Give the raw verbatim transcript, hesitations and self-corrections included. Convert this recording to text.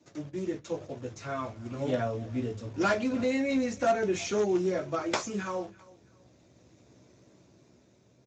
will be the talk of the town, you know? Yeah, will be the talk. Like if they didn't even started the show yet, but you see how